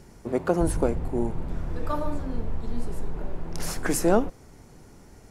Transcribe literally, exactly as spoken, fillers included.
외과 선수가 있고. 외과 선수는 이길 수 있을까요? 글쎄요?